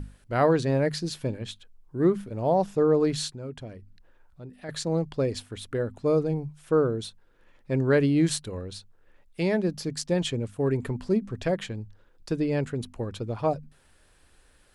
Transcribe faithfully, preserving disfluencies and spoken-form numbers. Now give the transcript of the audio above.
Bowers Annex is finished, roof and all thoroughly snow-tight, an excellent place for spare clothing, furs, and ready-use stores, and its extension affording complete protection to the entrance porch of the hut.